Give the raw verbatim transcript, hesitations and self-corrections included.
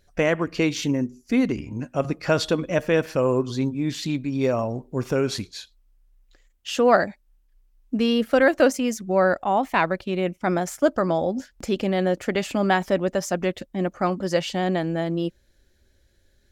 fabrication and fitting of the custom F F Os in U C B L orthoses? Sure. The foot orthoses were all fabricated from a slipper mold, taken in a traditional method with the subject in a prone position and the knee